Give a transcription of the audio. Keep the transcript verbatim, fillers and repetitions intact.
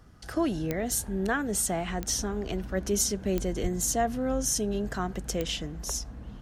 school years, Nanase had sung and participated in several singing competitions.